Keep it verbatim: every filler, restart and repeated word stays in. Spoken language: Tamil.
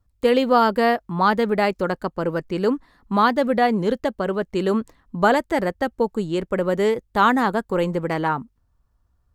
தெளிவாக, மாதவிடாய் தொடக்கப் பருவத்திலும் மாதவிடாய் நிறுத்தப் பருவத்திலும் பலத்த இரத்தப்போக்கு ஏற்படுவது தானாகக் குறைந்துவிடலாம்.